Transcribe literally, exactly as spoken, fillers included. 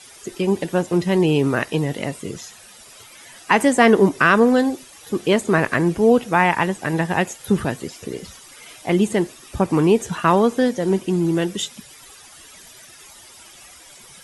irgendetwas unternehmen, erinnert er sich. Als er seine Umarmungen zum ersten Mal anbot, war er alles andere als zuversichtlich. Er ließ sein Portemonnaie zu Hause, damit ihn niemand bestieg.